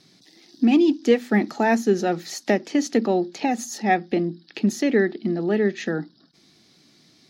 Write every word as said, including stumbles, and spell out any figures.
Many different classes of statistical tests have been considered in the literature.